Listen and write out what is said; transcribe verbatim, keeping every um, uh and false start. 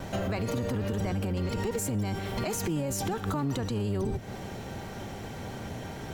වැඩිදුර තොරතුරු දැන ගැනීමට පිවිසන්න S B S dot com dot A U